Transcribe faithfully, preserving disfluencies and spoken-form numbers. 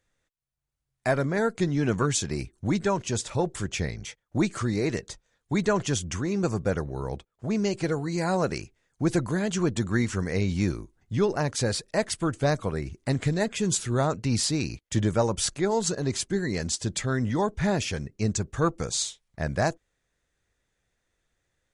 At American University, we don't just hope for change, we create it. We don't just dream of a better world, we make it a reality. With a graduate degree from A U, you'll access expert faculty and connections throughout D C to develop skills and experience to turn your passion into purpose. And that